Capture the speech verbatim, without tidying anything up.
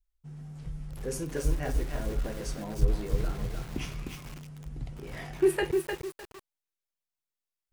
Doesn't doesn't Patrick kind of look like a small Rosie O'Donnell? Yeah. Who's that? Who's that? Who's that?